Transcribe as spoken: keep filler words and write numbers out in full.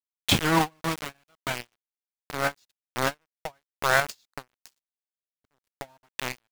two were then made, the rest red and white brass skirts, uniform again.